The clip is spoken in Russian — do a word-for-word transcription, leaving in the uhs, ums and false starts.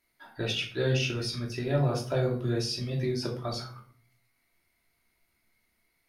Расщепляющегося материала оставил бы асимметрии в запасах.